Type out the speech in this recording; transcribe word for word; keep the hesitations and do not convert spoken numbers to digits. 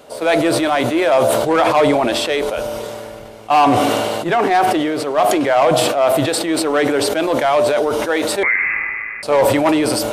So that gives you an idea of where, how you want to shape it. Um, you don't have to use a roughing gouge. Uh, if you just use a regular spindle gouge, that works great too. So if you want to use a